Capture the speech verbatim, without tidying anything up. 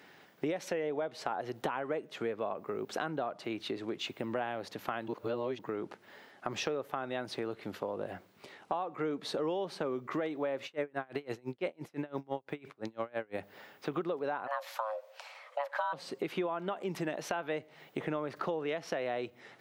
The S A A website has a directory of art groups and art teachers which you can browse to find your group. I'm sure you'll find the answer you're looking for there. Art groups are also a great way of sharing ideas and getting to know more people in your area. So good luck with that. And have fun. And of course, if you are not internet savvy, you can always call the S A A